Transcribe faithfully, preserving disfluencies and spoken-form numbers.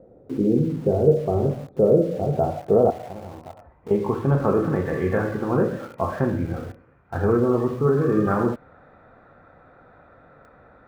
তিন চার পাঁচ ছয় সাত আট টোটাল আটখানা সংখ্যা। এই কোশ্চেনের সলিউশন এটা এটা হচ্ছে তোমাদের অপশান বি হবে। আশা করি তোমরা বুঝতে পেরেছো। যদি না বুঝতে